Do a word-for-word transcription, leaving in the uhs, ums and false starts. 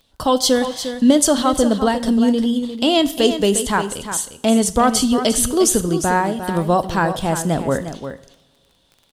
culture, mental health in the Black community, and faith-based topics. And it's brought to you exclusively by the Revolt Podcast Network.